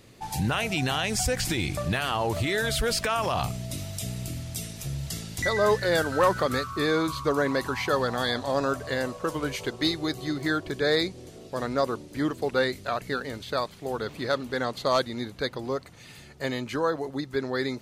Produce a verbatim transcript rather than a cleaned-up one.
ninety-nine sixty. Now, here's Riscala. Hello and welcome. It is the Rainmaker Show, and I am honored and privileged to be with you here today on another beautiful day out here in South Florida. If you haven't been outside, you need to take a look and enjoy what we've been waiting